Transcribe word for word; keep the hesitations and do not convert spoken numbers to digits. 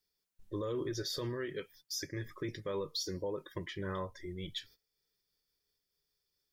Below is a summary of significantly developed symbolic functionality in each of them.